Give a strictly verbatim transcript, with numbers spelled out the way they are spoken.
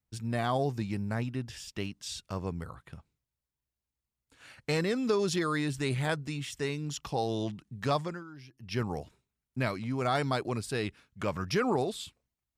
is now the United States of America. And in those areas, they had these things called governors general. Now, you and I might want to say governor generals,